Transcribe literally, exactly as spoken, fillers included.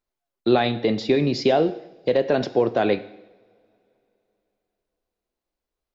La intenció inicial era transportar l'equip a Nova York.